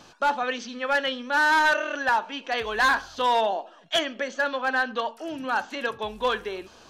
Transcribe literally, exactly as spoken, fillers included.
Va Fabricinho, va Neymar, la pica y golazo. Empezamos ganando uno a cero con gol de